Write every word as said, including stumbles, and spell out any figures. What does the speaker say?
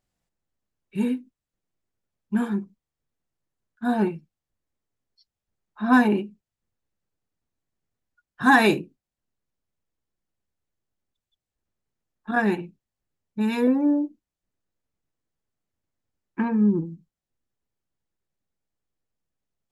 え、なん、はい、はい、はい、はい。えー、うん。